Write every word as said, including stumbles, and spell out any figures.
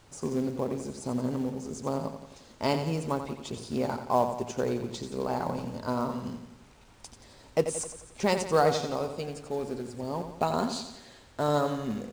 in the bodies of some animals as well. And here's my picture here of the tree, which is allowing, um, it's transpiration, other things cause it as well, but um,